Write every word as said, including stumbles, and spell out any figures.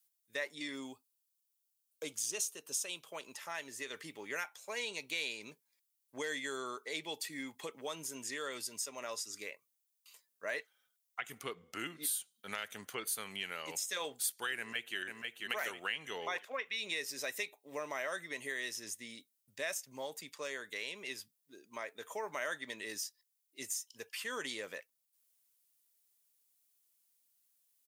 that you exist at the same point in time as the other people. You're not playing a game where you're able to put ones and zeros in someone else's game, right? I can put boots you, and I can put some, you know, it's still spray to make your, make your, make right. the rain go. My point being is, is I think where my argument here is, is the best multiplayer game is my, the core of my argument is it's the purity of it.